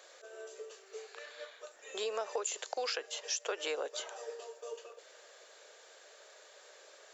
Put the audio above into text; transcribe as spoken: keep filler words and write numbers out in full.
дима хочет кушать что делать